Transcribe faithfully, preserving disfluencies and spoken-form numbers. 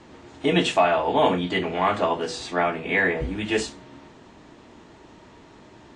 image file alone, you didn't want all this surrounding area, you would just